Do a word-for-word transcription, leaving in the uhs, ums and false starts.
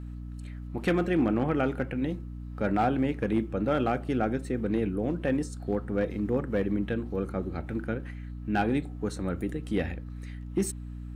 मुख्यमंत्री मनोहर लाल खट्टर ने करनाल में करीब पंद्रह लाख की लागत से बने लॉन टेनिस कोर्ट व इंडोर बैडमिंटन हॉल का उद्घाटन कर नागरिकों को समर्पित किया है। इस